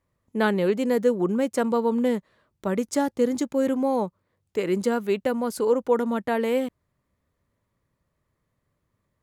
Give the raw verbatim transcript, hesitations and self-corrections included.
நான் எழுதினது உண்மைச் சம்பவம்னு படிச்சா தெரிஞ்சு போயிருமோ? தெரிஞ்சா வீட்டம்மா சோறு போட மாட்டாளே.